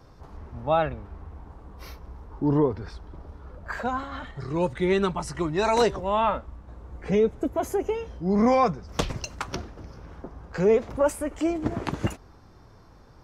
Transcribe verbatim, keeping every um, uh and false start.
Валим. Urodas. Ką? Ropkė, einam, pasakiau, nėra laiko. O, kaip tu pasakei? Urodas. Kaip pasakei?